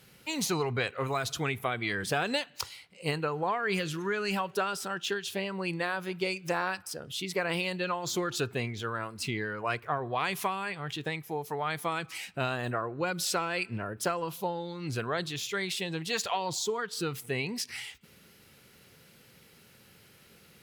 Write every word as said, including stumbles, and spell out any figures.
changed a little bit over the last twenty-five years, hasn't it? And uh, Laurie has really helped us, our church family, navigate that. Uh, she's got a hand in all sorts of things around here, like our Wi-Fi. Aren't you thankful for Wi-Fi? Uh, and our website and our telephones and registrations and just all sorts of things.